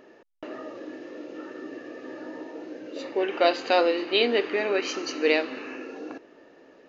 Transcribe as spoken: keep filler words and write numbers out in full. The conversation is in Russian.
сколько осталось дней до первого сентября